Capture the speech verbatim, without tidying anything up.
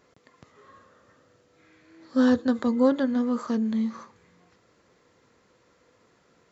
ладно погода на выходных